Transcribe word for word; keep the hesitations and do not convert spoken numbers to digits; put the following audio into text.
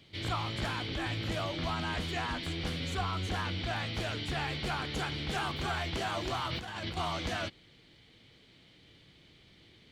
Songs that make you wanna dance, songs that make you take a trip, they'll bring you up and pull you